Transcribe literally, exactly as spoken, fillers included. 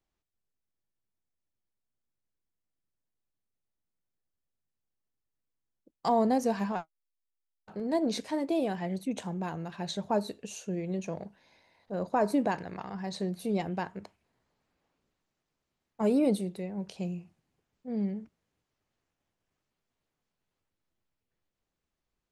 哦，那就还好。那你是看的电影还是剧场版的，还是话剧，属于那种呃话剧版的吗？还是剧演版的？哦，音乐剧，对，OK。嗯，